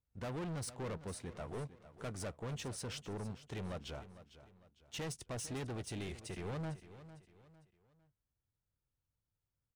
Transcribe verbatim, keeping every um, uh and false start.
довольно скоро после того, как закончился штурм Тримладжа. Часть последователей Ихтириона